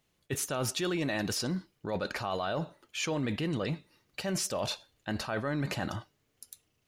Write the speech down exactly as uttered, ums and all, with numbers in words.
It stars Gillian Anderson, Robert Carlyle, Sean McGinley, Ken Stott, and Tyrone McKenna.